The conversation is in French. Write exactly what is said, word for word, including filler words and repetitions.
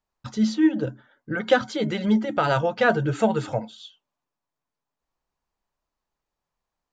partie sud, le quartier est délimité par la rocade de Fort-de-France.